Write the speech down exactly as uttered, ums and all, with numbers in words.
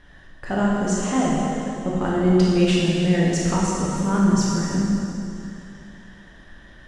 cut off his head upon an intimation of Mary's possible fondness for him.